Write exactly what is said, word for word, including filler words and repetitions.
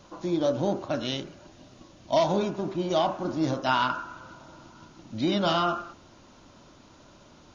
तीरधोखजे अहैतुकी अप्रतिहता जेना